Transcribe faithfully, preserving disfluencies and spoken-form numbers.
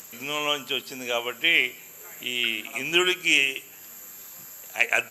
యజ్ఞంలో నుంచి వచ్చింది కాబట్టి ఈ ఇంద్రుడికి